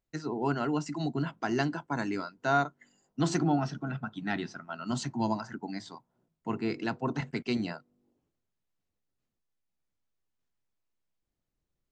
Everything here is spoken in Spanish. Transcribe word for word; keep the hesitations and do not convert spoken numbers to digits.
eso, bueno, algo así como con unas palancas para levantar. No sé cómo van a hacer con las maquinarias, hermano. No sé cómo van a hacer con eso. Porque la puerta es pequeña.